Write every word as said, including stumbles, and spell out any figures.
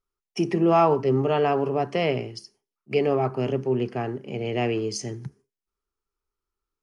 Titulu hau denbora labur batez Genovako Errepublikan ere erabili zen.